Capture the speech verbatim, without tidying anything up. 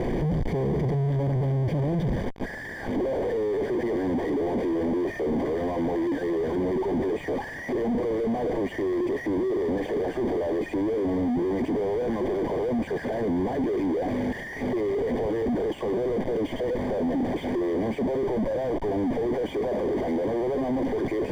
No se puede comparar con otras ciudades, porque cuando no gobernamos, porque